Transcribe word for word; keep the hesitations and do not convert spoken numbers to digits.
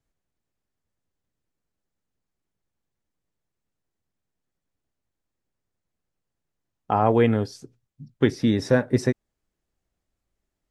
Ah, bueno, es- pues sí, esa, esa